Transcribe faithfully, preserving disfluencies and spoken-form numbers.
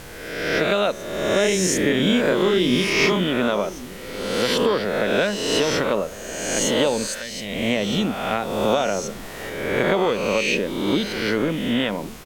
Шоколад. Парень сперни, который ни в чем не виноват. За что же тогда съел шоколад? А съел он, кстати, не один, а два раза. Каково это вообще быть живым мемом?